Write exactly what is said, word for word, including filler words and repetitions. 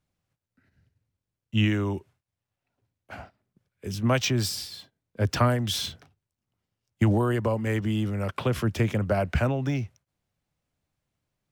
you, as much as at times you worry about maybe even a Clifford taking a bad penalty,